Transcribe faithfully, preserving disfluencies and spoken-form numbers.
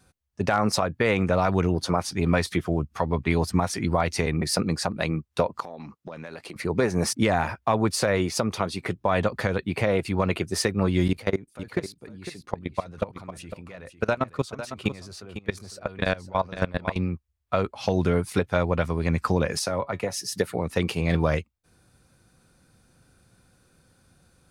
The downside being that I would automatically, and most people would probably automatically write in something, something dot com when they're looking for your business. Yeah, I would say sometimes you could buy .co.uk if you want to give the signal your U K focus, but you should probably buy the .com if you can get it. But then, of course, I'm thinking as a sort of business owner rather than a main holder, flipper, whatever we're going to call it. So I guess it's a different one of thinking anyway.